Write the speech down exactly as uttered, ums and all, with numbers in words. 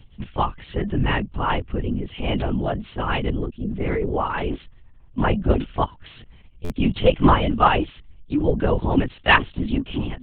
"Fox," said the magpie, putting his hand on one side and looking very wise. "My good Fox, if you take my advice, you will go home as fast as you can.